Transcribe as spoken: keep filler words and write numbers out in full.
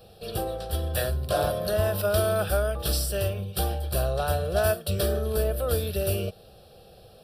And I never heard you say that I loved you every day.